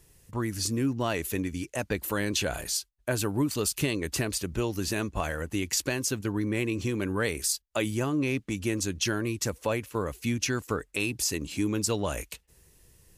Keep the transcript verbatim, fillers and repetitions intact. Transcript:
breathes new life into the epic franchise. As a ruthless king attempts to build his empire at the expense of the remaining human race, a young ape begins a journey to fight for a future for apes and humans alike.